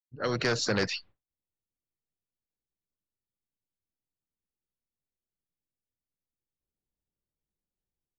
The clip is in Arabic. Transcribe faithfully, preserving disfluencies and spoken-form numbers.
قوي كده السنة دي.